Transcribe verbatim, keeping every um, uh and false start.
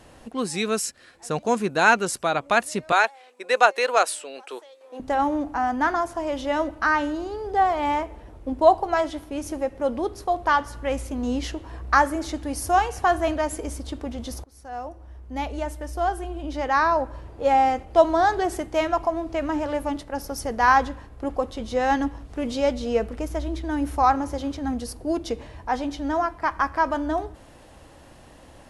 inclusivas são convidadas para participar e debater o assunto. Então, na nossa região ainda é um pouco mais difícil ver produtos voltados para esse nicho, as instituições fazendo esse, esse tipo de discussão, né, e as pessoas em, em geral é, tomando esse tema como um tema relevante para a sociedade, para o cotidiano, para o dia a dia. Porque se a gente não informa, se a gente não discute, a gente não aca- acaba não